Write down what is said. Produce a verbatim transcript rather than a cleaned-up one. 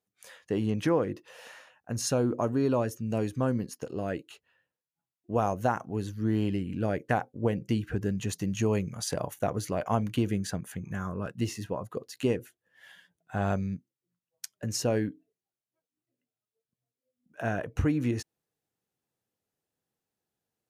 that he enjoyed. And so I realized in those moments that, like, wow, that was really, like, that went deeper than just enjoying myself. That was like, I'm giving something now, like, this is what I've got to give. Um, and so uh, previous